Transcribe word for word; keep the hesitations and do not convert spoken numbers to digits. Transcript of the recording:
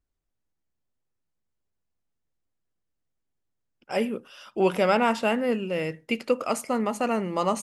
ايوه، وكمان عشان التيك توك اصلا مثلا منصة